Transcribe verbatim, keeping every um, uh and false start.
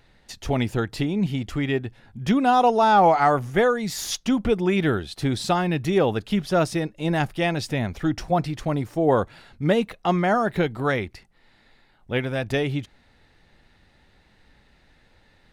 twenty thirteen, he tweeted, "Do not allow our very stupid leaders to sign a deal that keeps us in, in Afghanistan through twenty twenty-four. Make America great." Later that day, he